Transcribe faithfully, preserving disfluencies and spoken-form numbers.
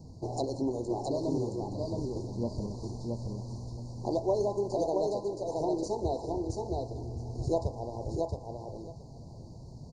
على من الإجماع على من الإجماع وإذا كنت أيضا وإذا كنت أيضا يسمى يسمى يقف على هذا يقف على هذا